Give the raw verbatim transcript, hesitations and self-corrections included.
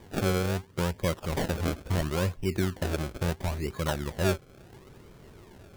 که با پادکست همراه بودید و همینطور تهیه کننده ها